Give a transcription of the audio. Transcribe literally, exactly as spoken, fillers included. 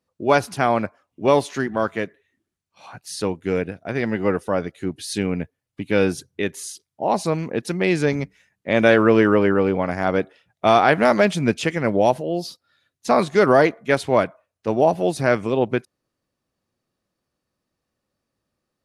Westtown, Wells Street Market. Oh, it's so good. I think I'm going to go to Fry the Coop soon because it's awesome. It's amazing. And I really, really, really want to have it. Uh, I've not mentioned the chicken and waffles. Sounds good, right? Guess what? The waffles have little bits